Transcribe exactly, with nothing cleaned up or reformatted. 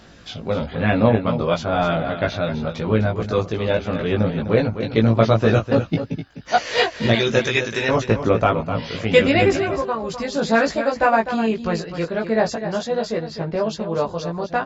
Bueno, en general, ¿no? Cuando vas a, a casa en Nochebuena, pues todos te miran sonriendo y dicen, bueno, ¿qué nos vas a hacer hoy? Ya que el dato que te tenemos te explotamos. En fin, que tiene que ser un poco angustioso. ¿Sabes qué contaba aquí? Pues yo creo que era, no sé si era Santiago Seguro o José Mota,